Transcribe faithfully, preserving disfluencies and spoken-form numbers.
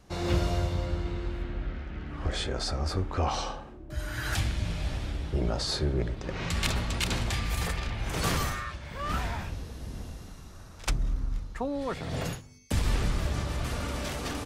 星を探そうか。今すぐにで。出什么？